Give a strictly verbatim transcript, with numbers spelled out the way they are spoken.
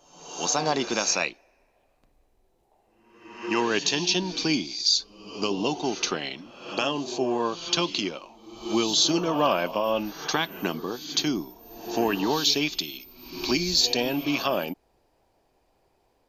お下がりください。Your attention, please. The local train bound for Tokyo will soon arrive on track number two. For your safety, please stand behind.